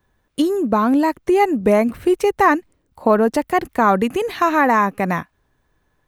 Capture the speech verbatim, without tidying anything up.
ᱤᱧ ᱵᱟᱝ ᱞᱟᱹᱠᱛᱤᱭᱟᱱ ᱵᱮᱝᱠ ᱯᱷᱤ ᱪᱮᱛᱟᱱ ᱠᱷᱚᱨᱚᱪ ᱟᱠᱟᱱ ᱠᱟᱹᱣᱰᱤ ᱛᱮᱧ ᱦᱟᱦᱟᱲᱟ ᱟᱠᱟᱱᱟ ᱾